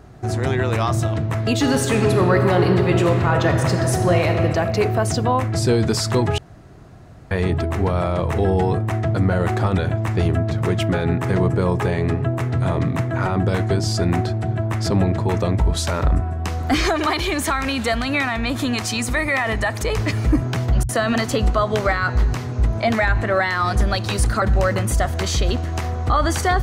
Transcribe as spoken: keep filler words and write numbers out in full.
It's really, really awesome. Each of the students were working on individual projects to display at the Duct Tape Festival. So the sculptures made were all Americana themed, which meant they were building um, hamburgers and someone called Uncle Sam. My name's Harmony Denlinger and I'm making a cheeseburger out of duct tape. So I'm gonna take bubble wrap and wrap it around and like use cardboard and stuff to shape all the stuff.